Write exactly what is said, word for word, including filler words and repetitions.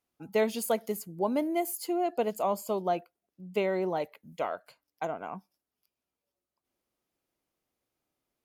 there's just like this womanness to it, but it's also like very like dark. I don't know.